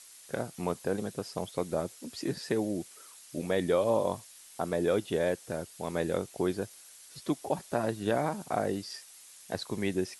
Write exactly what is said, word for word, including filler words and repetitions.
Cara, manter a alimentação saudável não precisa ser o, o melhor, a melhor dieta, com a melhor coisa. Se tu cortar já as, as comidas